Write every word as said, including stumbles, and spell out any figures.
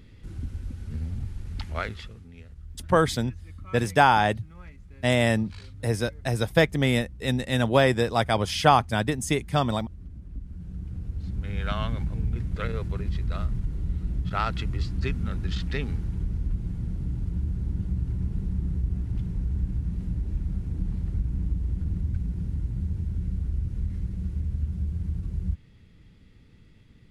person that has died and has uh, has affected me in, in in a way that like I was shocked and I didn't see it coming. Like